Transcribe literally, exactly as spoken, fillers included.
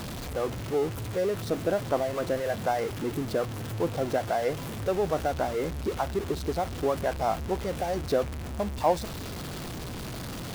तब वो पहले सब तरफ तबाही मचाने लगता है, लेकिन जब वो थक जाता है तब वो बताता है कि आखिर उसके साथ हुआ क्या था। वो कहता है जब हम हाउस